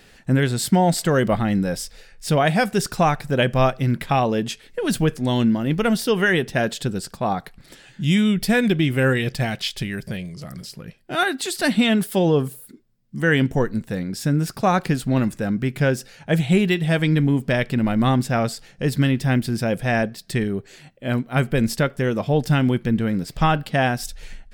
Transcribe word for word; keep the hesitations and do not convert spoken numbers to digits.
And there's a small story behind this. So I have this clock that I bought in college. It was with loan money, but I'm still very attached to this clock. You tend to be very attached to your things, honestly. Uh, just a handful of very important things. And this clock is one of them because I've hated having to move back into my mom's house as many times as I've had to. Um, I've been stuck there the whole time we've been doing this podcast.